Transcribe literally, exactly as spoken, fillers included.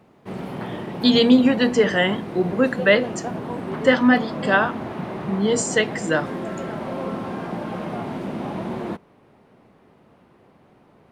Il est milieu de terrain au Bruk-Bet Termalika Nieciecza.